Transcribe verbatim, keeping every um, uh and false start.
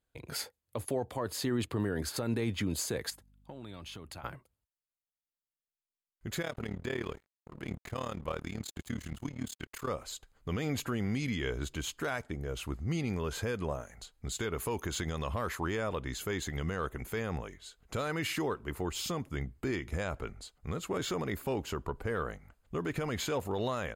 a four-part series premiering Sunday, June sixth, only on Showtime. It's happening daily. We're being conned by the institutions we used to trust. The mainstream media is distracting us with meaningless headlines instead of focusing on the harsh realities facing American families. Time is short before something big happens, and that's why so many folks are preparing. They're becoming self-reliant